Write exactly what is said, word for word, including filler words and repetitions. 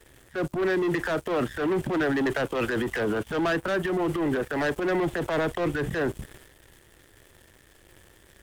să punem indicator, să nu punem limitator de viteză, să mai tragem o dungă, să mai punem un separator de sens.